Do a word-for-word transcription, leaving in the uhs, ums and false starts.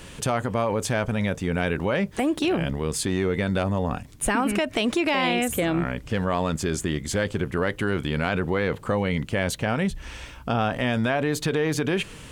talk about what's happening at the United Way. Thank you. And we'll see you again down the line. Sounds mm-hmm. good. Thank you, guys. Thanks, Kim. All right. Kim Rollins is the Executive Director of the United Way of Crow Wing and Cass Counties. Uh, and that is today's edition.